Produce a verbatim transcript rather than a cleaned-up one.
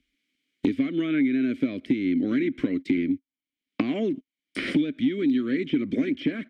if I'm running an N F L team or any pro team, I'll flip you and your agent a blank check.